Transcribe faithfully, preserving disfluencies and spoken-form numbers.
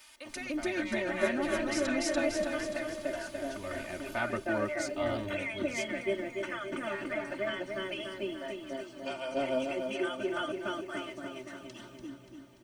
Indeed, yeah, yeah, no, thanks to Mister at Fabric Works, um, it was... Uh,